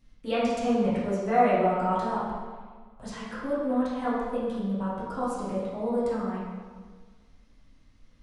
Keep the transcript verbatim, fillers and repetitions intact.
The entertainment was very well got up, but I could not help thinking about the cost of it all the time.